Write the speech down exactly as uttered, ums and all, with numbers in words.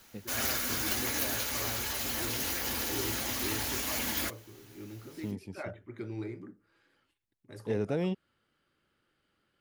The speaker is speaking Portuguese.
Eu nunca sei de Sim, sim, sim. verdade, porque eu não lembro. Mas contar, Exatamente.